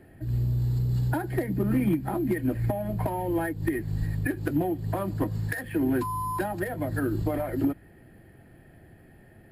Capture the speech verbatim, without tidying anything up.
I can't believe I'm getting a phone call like this. This is the most unprofessional I've ever heard. But I